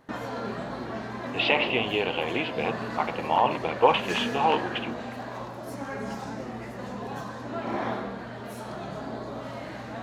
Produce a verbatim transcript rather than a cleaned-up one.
De sechstjinjierrige Elisabeth makket de manlju by Bosjes de Hollywood stjoer.